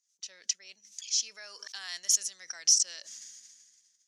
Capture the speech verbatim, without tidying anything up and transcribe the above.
to, to read. She wrote, uh, and this is in regards to